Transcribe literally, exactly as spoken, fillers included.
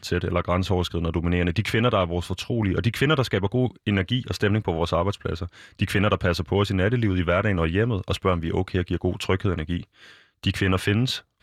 tæt eller grænseoverskridende og dominerende. De kvinder, der er vores fortrolige, og de kvinder, der skaber god energi og stemning på vores arbejdspladser. De kvinder, der passer på os i nattelivet, i hverdagen og i hjemmet, og spørger, om vi er okay og giver god tryghed og energi. De kvinder findes,